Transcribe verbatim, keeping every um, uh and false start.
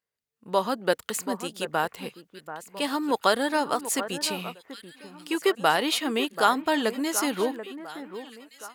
بہت بدقسمتی کی بات ہے کہ ہم مقررہ وقت سے پیچھے ہیں کیونکہ بارش ہمیں کام پر لگنے سے روک